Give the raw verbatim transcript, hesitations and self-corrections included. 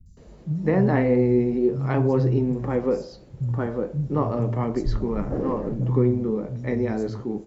Then I I was in private private not a public school lah not going to any other school